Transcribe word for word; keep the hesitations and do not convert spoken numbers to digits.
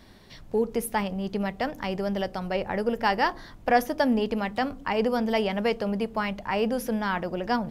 పూర్తి స్థాయి నీటి మట్టం ఐదు వందల తొంభై అడుగులు కాగా ప్రస్తుతం నీటి మట్టం ఐదు వందల ఎనభై తొమ్మిది పాయింట్ ఐదు సున్నా అడుగులుగా ఉంది.